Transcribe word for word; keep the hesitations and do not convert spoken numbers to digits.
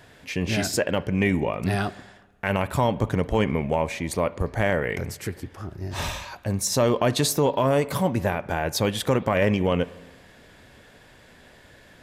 and she's yeah. setting up a new one. Yeah. And I can't book an appointment while she's like preparing. That's the tricky part, yeah. And so I just thought, oh, it can't be that bad. So I just got it by anyone.